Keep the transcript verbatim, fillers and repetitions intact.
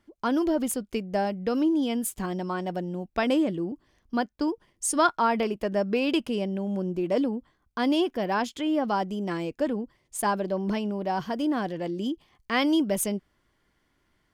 ಅನುಭವಿಸುತ್ತಿದ್ದ dominion ಸ್ಥಾನಮಾನವನ್ನು ಪಡೆಯಲು ಮತ್ತು ಸ್ವ-ಆಡಳಿತದ ಬೇಡಿಕೆಯನ್ನು ಮುಂದಿಡಲು ಅನೇಕ ರಾಷ್ಟ್ರೀಯವಾದಿ ನಾಯಕರು ಸಾವಿರದ ಒಂಬೈನೂರ ಹದಿನಾರರಲ್ಲಿ ಆನ್ನಿ ಬೆಸೆಂಟ್